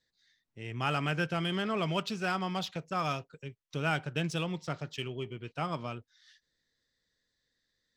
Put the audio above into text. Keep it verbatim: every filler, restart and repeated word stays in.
מה למדת ממנו? למרות שזה היה ממש קצר, אתה יודע, הקדנציה לא מוצלחת של אורי בביתר, אבל